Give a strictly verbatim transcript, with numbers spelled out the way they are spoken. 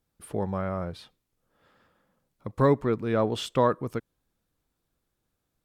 before my eyes. Appropriately, I will start with a